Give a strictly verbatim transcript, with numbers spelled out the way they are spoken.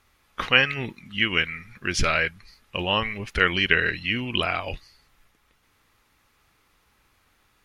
Quen Yuin reside, along with their leader Yu Lao.